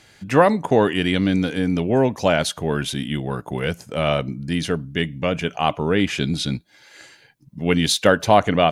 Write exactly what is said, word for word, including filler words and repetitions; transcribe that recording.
Drum corps idiom in the in the world class corps that you work with, um, these are big budget operations, and when you start talking about